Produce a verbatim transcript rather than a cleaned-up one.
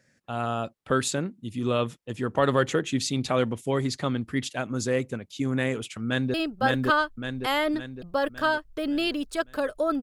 uh, person. If you love, if you're a part of our church, you've seen Tyler before. He's come and preached at Mosaic, done a Q and A. It was tremendous. Barkha and barkha te neri chakhad